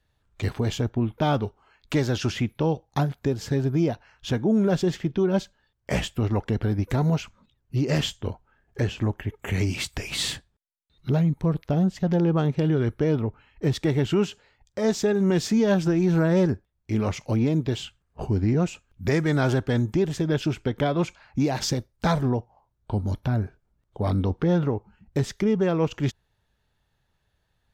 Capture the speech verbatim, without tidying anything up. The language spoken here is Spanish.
que fue sepultado, que resucitó al tercer día, según las Escrituras. Esto es lo que predicamos y esto es lo que creísteis. La importancia del Evangelio de Pedro es que Jesús es el Mesías de Israel y los oyentes judíos deben arrepentirse de sus pecados y aceptarlo como tal. Cuando Pedro escribe a los cristianos,